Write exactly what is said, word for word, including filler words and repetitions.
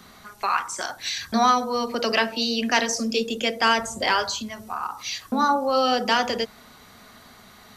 față, nu au fotografii în care sunt etichetați de altcineva, nu au date de